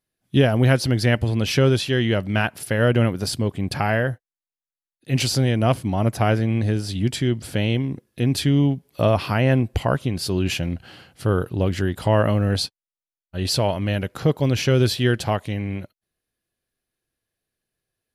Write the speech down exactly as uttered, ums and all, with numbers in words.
Yeah, and we had some examples on the show this year. You have Matt Farah doing it with a smoking tire. Interestingly enough, monetizing his YouTube fame into a high-end parking solution for luxury car owners. Uh, you saw Amanda Cook on the show this year talking